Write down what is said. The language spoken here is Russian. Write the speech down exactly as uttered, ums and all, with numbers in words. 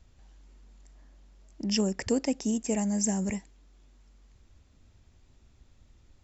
джой кто такие тиранозавры